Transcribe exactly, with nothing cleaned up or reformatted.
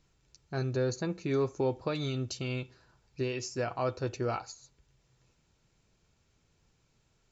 And uh, thank you for pointing this out to us.